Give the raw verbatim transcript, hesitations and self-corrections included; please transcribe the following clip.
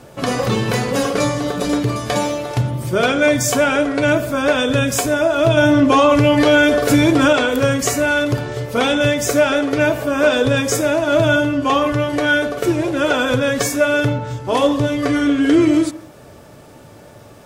Felek sen ne felek sen, bağrım ettin elek sen. Felek sen ne felek sen, bağrım ettin elek sen. Aldın gül yüz